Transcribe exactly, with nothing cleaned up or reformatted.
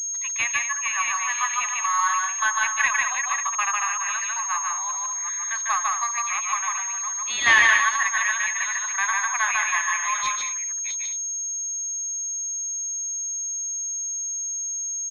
Si quieres que digamos es lo que más, más me preocupa para, para que los pongamos, nos podamos conseguir económico. Y la verdad es que los que nos esperamos para viajar de noche.